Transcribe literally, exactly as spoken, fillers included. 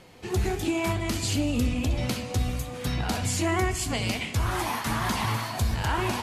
Touch me.